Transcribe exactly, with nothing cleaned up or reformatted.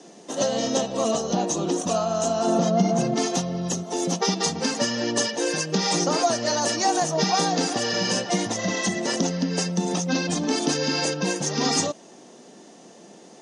se ne podrà culpar. Solo el que la tiene, compadre.